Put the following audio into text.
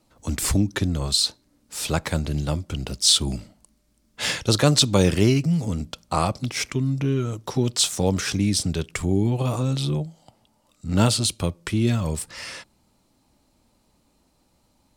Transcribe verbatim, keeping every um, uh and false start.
und Funken aus flackernden Lampen dazu. Das Ganze bei Regen und Abendstunde, kurz vorm Schließen der Tore also, nasses Papier auf